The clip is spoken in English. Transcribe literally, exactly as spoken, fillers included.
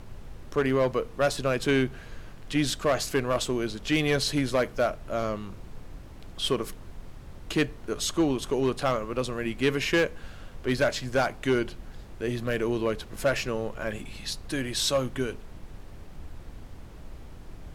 pretty well, but Racing ninety-two, Jesus Christ, Finn Russell is a genius. He's like that um, sort of kid at school that's got all the talent but doesn't really give a shit, but he's actually that good that he's made it all the way to professional, and he, he's dude he's so good.